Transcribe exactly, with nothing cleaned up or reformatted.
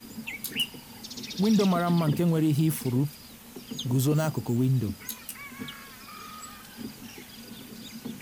Windo mara mma nke nwere ihe ifuru guzo n'akụkụ windo.